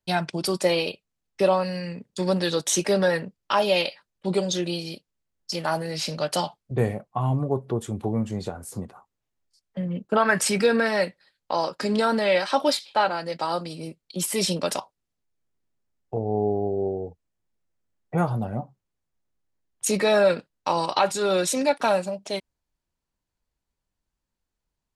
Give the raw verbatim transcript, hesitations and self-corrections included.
대한 보조제 그런 부분들도 지금은 아예 복용 중이진 않으신 거죠? 네, 아무것도 지금 복용 중이지 않습니다. 음, 그러면 지금은 어, 금연을 하고 싶다라는 마음이 이- 있으신 거죠? 어, 해야 하나요? 지금 어, 아주 심각한 상태